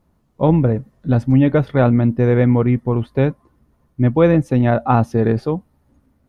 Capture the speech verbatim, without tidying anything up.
Hombre, ¿las muñecas realmente deben morir por usted? ¿ me puede enseñar a hacer eso?